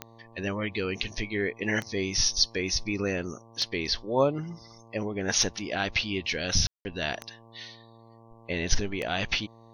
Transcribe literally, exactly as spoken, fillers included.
and then we're going to go and configure interface space V LAN space one, and we're going to set the I P address for that, and it's going to be I P